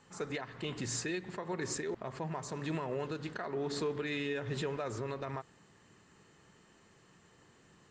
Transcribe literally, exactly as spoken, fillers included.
de ar quente e seco favoreceu a formação de uma onda de calor sobre a região da zona da Mata